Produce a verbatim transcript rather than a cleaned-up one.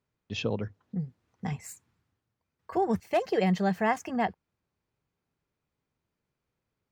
the shoulder. Mm, nice. Cool. Well, thank you, Angela, for asking that